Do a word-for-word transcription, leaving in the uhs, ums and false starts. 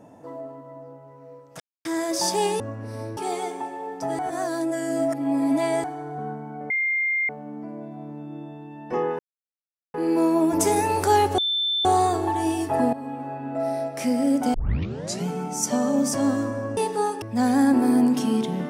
다시 되는 문에 모든 걸 버리고 그대 제 서서 남은 길을